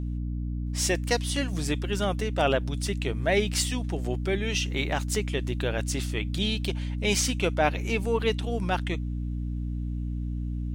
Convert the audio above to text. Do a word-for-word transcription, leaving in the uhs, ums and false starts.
Cette capsule vous est présentée par la boutique Maixu pour vos peluches et articles décoratifs geek, ainsi que par Evo Retro, marque